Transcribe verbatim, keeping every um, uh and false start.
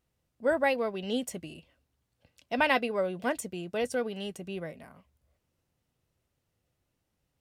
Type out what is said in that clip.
we're right where we need to be. It might not be where we want to be, but it's where we need to be right now.